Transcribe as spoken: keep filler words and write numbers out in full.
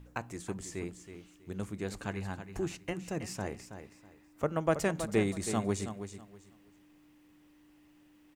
artists wey be say we no fit just carry hand push enter the side. For number ten today, the song wey she